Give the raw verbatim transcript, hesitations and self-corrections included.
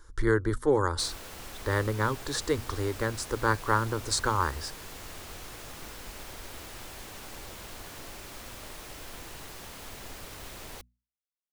appeared before us, standing out distinctly against the background of the skies.